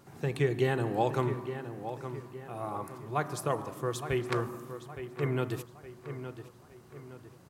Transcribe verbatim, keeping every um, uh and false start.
Thank you again and welcome. Again and welcome. Uh, I'd like to start with the first paper, Immunodef- Immunodef- Immunodef-